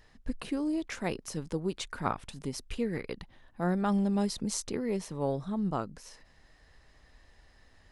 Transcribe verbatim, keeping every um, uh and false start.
Peculiar traits of the witchcraft of this period are among the most mysterious of all humbugs.